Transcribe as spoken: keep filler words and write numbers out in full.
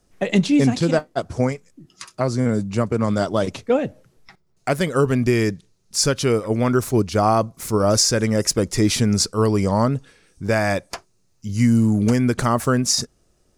And geez, and I to can't... that point, I was going to jump in on that. Like, go ahead. I think Urban did such a, a wonderful job for us setting expectations early on that you win the conference